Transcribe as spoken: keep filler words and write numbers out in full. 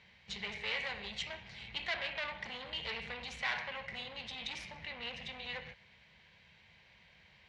de defesa à vítima e também pelo crime, ele foi indiciado pelo crime de descumprimento de medida